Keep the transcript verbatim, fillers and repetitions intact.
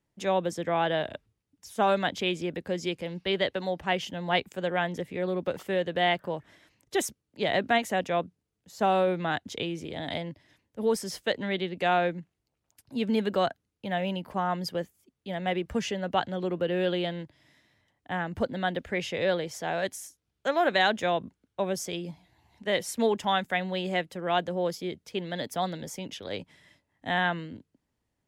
job as a rider so much easier because you can be that bit more patient and wait for the runs if you're a little bit further back, or just, yeah, it makes our job so much easier. And the horse is fit and ready to go. You've never got, you know, any qualms with, you know, maybe pushing the button a little bit early and um, putting them under pressure early. So it's a lot of our job, obviously, the small time frame we have to ride the horse, you ten minutes on them essentially. Um,